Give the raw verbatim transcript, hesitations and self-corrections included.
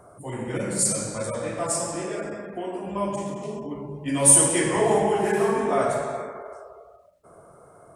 Foi um grande santo, mas a tentação dele era contra o maldito orgulho. E Nosso Senhor quebrou o orgulho dele na humildade.